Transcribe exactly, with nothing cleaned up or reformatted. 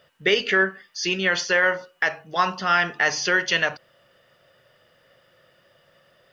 Baker, Senior served at one time as Surgeon at